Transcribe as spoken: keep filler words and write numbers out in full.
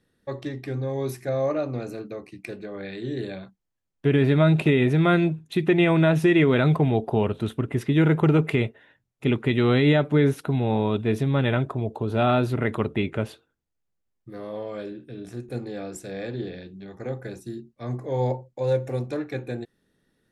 Doki que uno busca ahora no es el Doki que yo veía. Pero ese man que, ese man sí tenía una serie o eran como cortos, porque es que yo recuerdo que, que lo que yo veía pues como de ese man eran como cosas recorticas. No, él, él sí tenía serie, yo creo que sí. Aunque- o, o de pronto el que tenía.